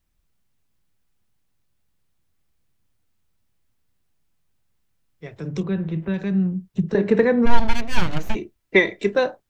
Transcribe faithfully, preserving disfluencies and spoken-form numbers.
Ya tentu kan kita kan kita kita kan ngomongin apa sih? Kayak kita